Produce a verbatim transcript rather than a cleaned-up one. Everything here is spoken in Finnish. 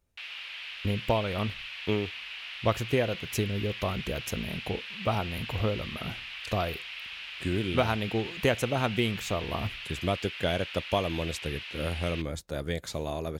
niin paljon, mm. vaikka sä tiedät, että siinä on jotain, tiedätkö, niin kuin, vähän niin kuin hölmöä, tai Kyllä. vähän niin kuin, tiedätkö, vähän vinksallaan. Siis mä tykkään erittäin paljon monistakin hölmöistä ja vinksallaa